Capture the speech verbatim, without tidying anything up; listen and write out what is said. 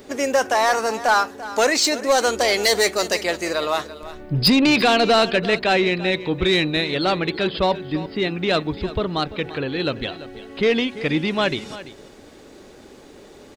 ದಿಂದ ತಯಾರಾದಂತ ಪರಿಶುದ್ಧವಾದಂತ ಎಣ್ಣೆ ಬೇಕು ಅಂತ ಕೇಳ್ತಿದ್ರಲ್ವಾ? ಜೀನಿಗಾಣದ ಕಡಲೆಕಾಯಿ ಎಣ್ಣೆ, ಕೊಬ್ಬರಿ ಎಣ್ಣೆ ಎಲ್ಲಾ ಮೆಡಿಕಲ್ ಶಾಪ್, ದಿನಸಿ ಅಂಗಡಿ ಹಾಗೂ ಸೂಪರ್ ಮಾರ್ಕೆಟ್ಗಳಲ್ಲಿ ಲಭ್ಯ. ಕೇಳಿ, ಖರೀದಿ ಮಾಡಿ.